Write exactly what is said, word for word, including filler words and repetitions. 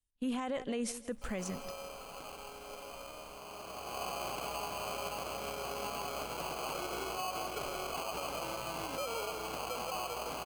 He had at least the present.